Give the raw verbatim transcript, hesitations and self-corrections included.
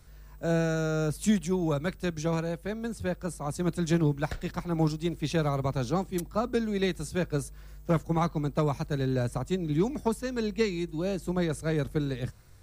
استوديو ومكتب جوهرة اف ام من صفاقس عاصمة الجنوب. الحقيقة احنا موجودين في شارع أربعة عشر جون في مقابل ولاية صفاقس. ترافقوا معكم من توا حتى للساعتين اليوم حسام الجيد وسمية صغير في الإخ